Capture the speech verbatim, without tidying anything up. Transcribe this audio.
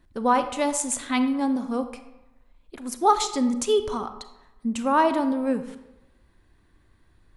The white dress is hanging on the hook. It was washed in the teapot and dried on the roof.